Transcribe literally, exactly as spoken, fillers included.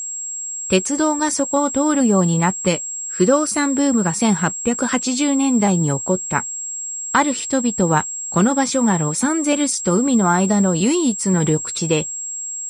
鉄道がそこを通るようになって、不動産ブームがせんはっぴゃくはちじゅうねんだいに起こった。ある人々は、この場所がロサンゼルスと海の間の唯一の緑地で、